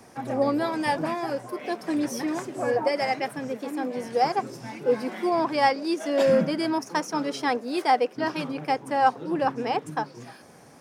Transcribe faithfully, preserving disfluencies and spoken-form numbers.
On met en avant euh, toute notre mission euh, d'aide à la personne déficiente visuelle. Et du coup, on réalise euh, des démonstrations de chiens guides avec leur éducateur ou leur maître